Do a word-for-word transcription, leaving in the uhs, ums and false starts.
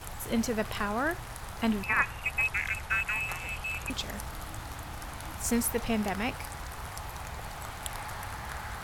into the power and future. Since the pandemic,